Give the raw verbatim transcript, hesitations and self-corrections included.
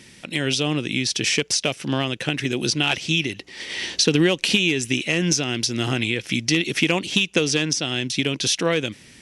In Arizona that used to ship stuff from around the country that was not heated. So the real key is the enzymes in the honey. If you did, if you don't heat those enzymes, you don't destroy them.